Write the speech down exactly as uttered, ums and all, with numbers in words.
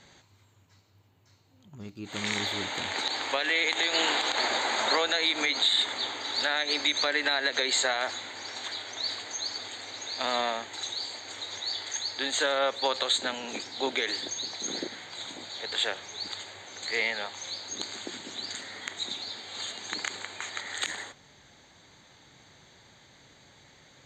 Makikita mo yung resulta. Bale, ito yung raw na image na hindi pa rin nalagay sa uh, dun sa photos ng Google. Ito siya. Okay, no.